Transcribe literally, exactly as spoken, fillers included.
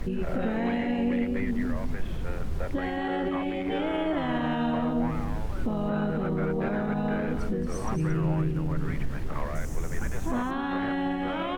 May be in your office that late. I'll be uh, a while. And I've got a dinner, but uh, the operator will always know where to reach me. All right. Well, let me just.